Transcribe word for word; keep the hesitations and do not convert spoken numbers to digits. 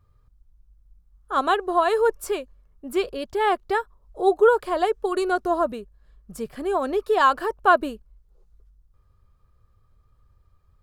আমার ভয় হচ্ছে যে এটা একটা উগ্র খেলায় পরিণত হবে যেখানে অনেকে আঘাত পাবে।